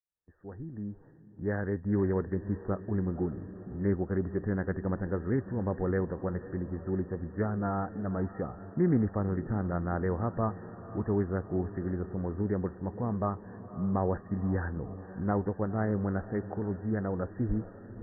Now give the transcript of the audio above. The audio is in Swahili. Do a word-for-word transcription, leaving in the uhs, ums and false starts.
Kiswahili ya redio ya Waadventista ulimwenguni. Nikukaribisha tena katika matangazo yetu ambapo leo utakuwa na kipindi kizuri cha vijana na maisha. Mimi ni Fanuel Tanda na leo hapa utaweza kusikiliza somo zuri ambalo tunasema kwamba mawasiliano, na utakuwa naye mwana saikolojia na unasihi